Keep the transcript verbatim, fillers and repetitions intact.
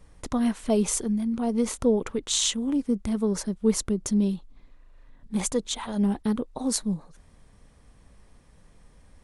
by a face, and then by this thought which surely the devils have whispered to me, Mister Challoner and Oswald.